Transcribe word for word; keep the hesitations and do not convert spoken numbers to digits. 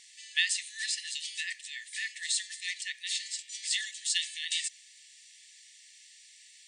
Massey Ferguson is all backed by our factory certified technicians. zero percent finance.